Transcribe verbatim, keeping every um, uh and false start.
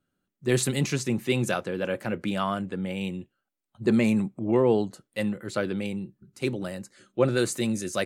there's some interesting things out there that are kind of beyond the main the main world and or sorry the main Tablelands. One of those things is like